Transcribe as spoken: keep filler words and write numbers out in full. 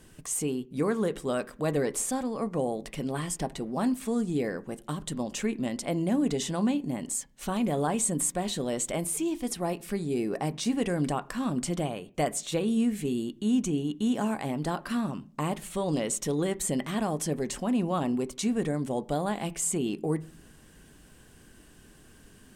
See, your lip look, whether it's subtle or bold, can last up to one full year with optimal treatment and no additional maintenance. Find a licensed specialist and see if it's right for you at Juvederm dot com today. That's J U V E D E R M dot com. Add fullness to lips in adults over twenty-one with Juvederm Volbella X C or